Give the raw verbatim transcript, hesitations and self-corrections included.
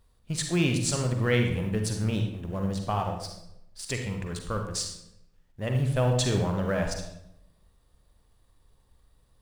He squeezed some of the gravy and bits of meat into one of his bottles, sticking to his purpose. Then he fell to on the rest.